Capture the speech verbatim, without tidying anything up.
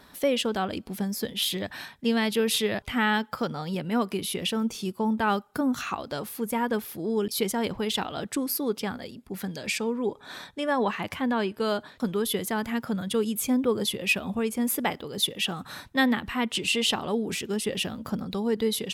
费受到了一部分损失，另外就是他可能也没有给学生提供到更好的附加的服务，学校也会少了住宿这样的一部分的收入。另外我还看到一个很多学校他可能就一千多个学生或者一千四百多个学生，那哪怕只是少了五十个学生，可能都会对学生